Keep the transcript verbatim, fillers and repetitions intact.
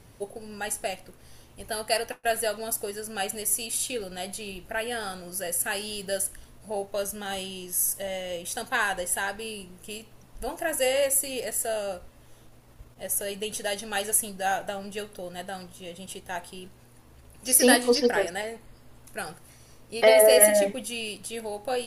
um pouco mais perto. Então eu quero trazer algumas coisas mais nesse estilo, né? De praianos, é, saídas, roupas mais é, estampadas, sabe? Que vão trazer esse, essa, essa identidade mais assim da, da onde eu tô, né? Da onde a gente tá aqui. De cidade Sim, de praia, né? Pronto. E é... esse tipo de, de roupa